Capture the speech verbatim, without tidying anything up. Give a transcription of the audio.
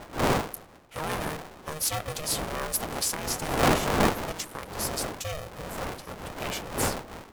However, uncertainty surrounds the precise definition of which practices do confer health to patients.